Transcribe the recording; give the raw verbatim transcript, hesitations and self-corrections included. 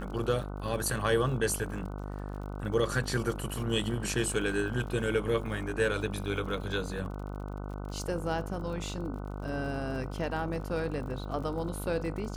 Burada abi sen hayvan mı besledin? Hani bura kaç yıldır tutulmuyor gibi bir şey söyledi. Lütfen öyle bırakmayın dedi. Herhalde biz de öyle bırakacağız ya. İşte zaten o işin e, kerameti öyledir. Adam onu söylediği